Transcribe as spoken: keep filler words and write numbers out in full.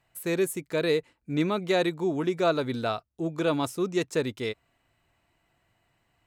ಸೆರೆ ಸಿಕ್ಕರೆ ನಿಮಗ್ಯಾರಿಗೂ ಉಳಿಗಾಲವಿಲ್ಲ ಉಗ್ರ ಮಸೂದ್ ಎಚ್ಚರಿಕೆ.